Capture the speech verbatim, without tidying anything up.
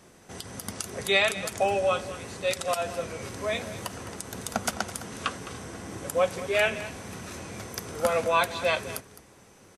Again, the pole wants to be stabilized under the swing. And once again, we want to watch that